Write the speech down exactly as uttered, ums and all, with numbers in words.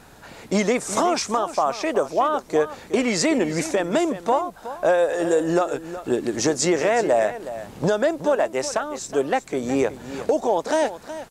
Il est franchement fâché de voir que Élisée ne lui fait même pas, euh, le, le, je dirais, la, n'a même pas la décence de l'accueillir. Au contraire,